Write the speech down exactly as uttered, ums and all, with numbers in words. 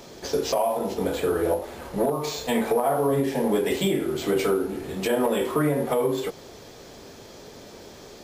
It softens the material, works in collaboration with the heaters, which are generally pre and post